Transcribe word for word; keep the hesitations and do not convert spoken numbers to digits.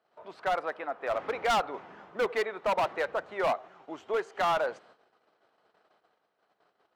dos caras aqui na tela. Obrigado, meu querido Taubaté. Tá aqui, ó, os dois caras